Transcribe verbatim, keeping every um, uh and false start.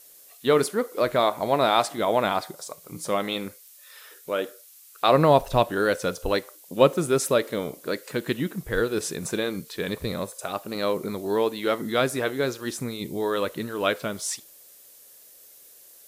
Yo, just real, like, uh, I want to ask you, I want to ask you something. So, I mean, like, I don't know off the top of your heads, but, like, what does this, like, uh, like, could, could you compare this incident to anything else that's happening out in the world? You have, you guys, have you guys recently, or, like, in your lifetime, seen